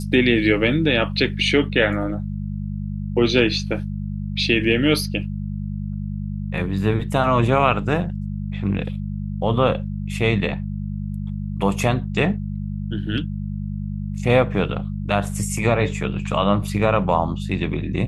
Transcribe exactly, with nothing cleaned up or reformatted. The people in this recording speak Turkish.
deli ediyor beni de, yapacak bir şey yok yani ona. Hoca işte. Bir şey diyemiyoruz ki. E, bizde bir tane hoca vardı. Şimdi o da şeydi. Doçentti. Hı hı. Şey yapıyordu. Derste sigara içiyordu. Şu adam sigara bağımlısıydı bildiğin.